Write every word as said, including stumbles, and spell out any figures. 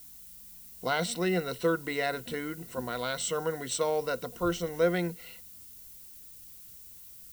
Lastly, in the third beatitude from my last sermon, we saw that the person living